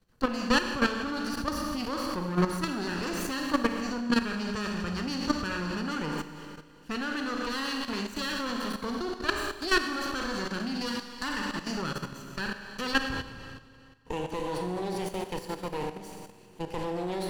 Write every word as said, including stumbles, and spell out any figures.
actualidad, por algunos dispositivos, como los celulares, se han convertido en una herramienta de acompañamiento para los menores, fenómeno que ha influenciado en sus conductas y algunos padres de familia han acudido a solicitar el apoyo. En que los niños dicen que son rebeldes, en que los niños